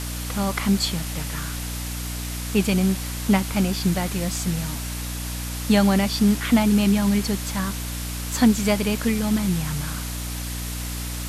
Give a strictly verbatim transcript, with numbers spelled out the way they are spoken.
더 감추었다가 이제는 나타내신 바 되었으며 영원하신 하나님의 명을 조차 선지자들의 글로 말미암아